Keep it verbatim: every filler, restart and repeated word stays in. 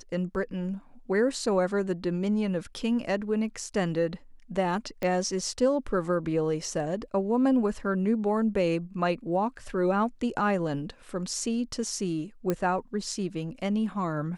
resolved in Britain, wheresoever the dominion of King Edwin extended, that, as is still proverbially said, a woman with her newborn babe might walk throughout the island from sea to sea without receiving any harm.